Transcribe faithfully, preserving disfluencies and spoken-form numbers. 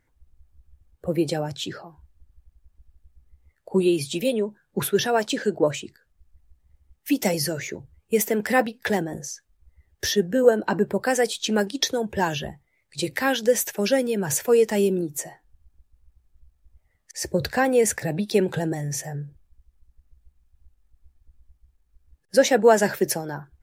powiedziała cicho. Ku jej zdziwieniu usłyszała cichy głosik. Witaj, Zosiu, jestem krabik Klemens. Przybyłem, aby pokazać ci magiczną plażę, gdzie każde stworzenie ma swoje tajemnice. Spotkanie z krabikiem Klemensem. Zosia była zachwycona.